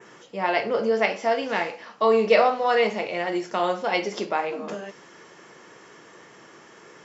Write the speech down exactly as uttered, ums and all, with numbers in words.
ya like no he was like selling like oh you get one more then it's like another discount so I just keep buying lor